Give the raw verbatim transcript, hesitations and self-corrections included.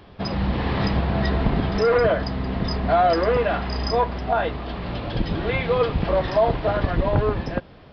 Stewart, Arena, cockfight, legal from long time ago.